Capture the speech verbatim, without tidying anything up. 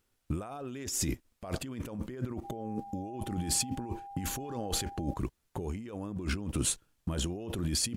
Lá lê-se: partiu então Pedro com o outro discípulo e foram ao sepulcro. Corriam ambos juntos, mas o outro discípulo